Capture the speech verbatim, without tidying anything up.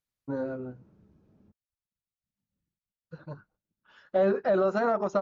Eh, E, e lo sai una cosa